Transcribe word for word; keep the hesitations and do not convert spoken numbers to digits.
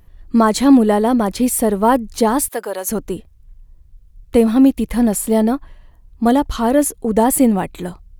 माझ्या मुलाला माझी सर्वात जास्त गरज होती, तेव्हा मी तिथं नसल्यानं मला फारच उदासीन वाटलं.